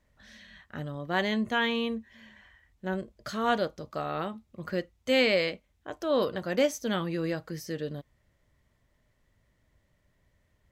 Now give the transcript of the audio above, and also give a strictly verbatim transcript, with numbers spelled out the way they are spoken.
あのバレンタインなんカードとか送って、あとなんかレストランを予約するな。